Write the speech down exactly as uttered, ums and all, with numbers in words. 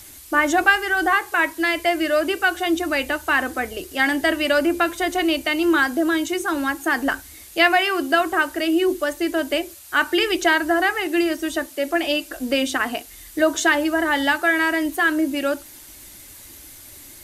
भाजपा विरोधात पाटणा येथे विरोधी पक्षांची बैठक पार पडली। यानंतर विरोधी पक्षाच्या नेत्यांनी माध्यमांशी संवाद साधला। यावेळी उद्धव ठाकरेही उपस्थित होते। आपली विचारधारा वेगळी असू शकते, पण एक देश आहे। लोकशाहीवर हल्ला करणाऱ्यांचा आम्ही विरोध